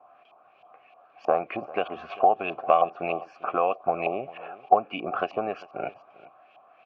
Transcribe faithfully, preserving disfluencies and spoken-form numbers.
Sein künstlerisches Vorbild waren zunächst Claude Monet und die Impressionisten.